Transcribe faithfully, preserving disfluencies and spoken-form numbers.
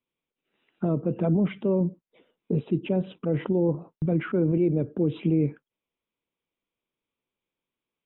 потому что сейчас прошло большое время после